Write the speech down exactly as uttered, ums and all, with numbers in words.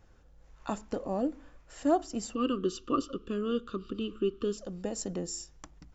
After all, Phelps is one of the sports apparel company's greatest ambassadors.